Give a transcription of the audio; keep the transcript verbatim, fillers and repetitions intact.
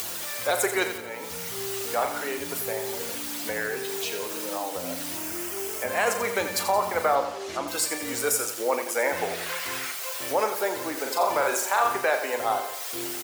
That's a good thing. God created the family, and marriage, and children, and all that. And as we've been talking about, I'm just going to use this as one example. One of the things we've been talking about is how could that be an idol?